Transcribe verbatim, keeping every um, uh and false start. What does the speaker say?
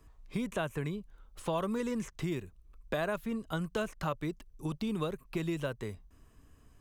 ही चाचणी फॉर्मेलिन स्थिर, पॅराफिन अंतहस्थापित ऊतींवर केली जाते.